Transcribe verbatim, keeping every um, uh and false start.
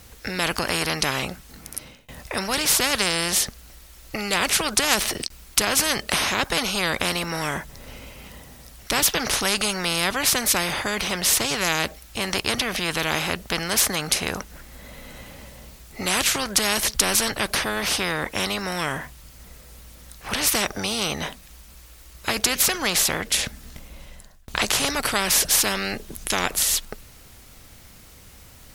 medical aid in dying. And what he said is, natural death doesn't happen here anymore. That's been plaguing me ever since I heard him say that in the interview that I had been listening to. Natural death doesn't occur here anymore. What does that mean? I did some research. I came across some thoughts